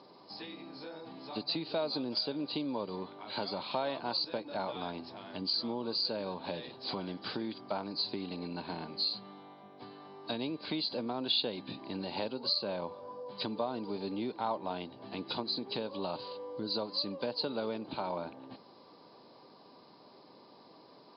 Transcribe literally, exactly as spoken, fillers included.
The two thousand seventeen model has a higher aspect outline and smaller sail head for an improved balance feeling in the hands. An increased amount of shape in the head of the sail, combined with a new outline and constant curve luff, results in better low-end power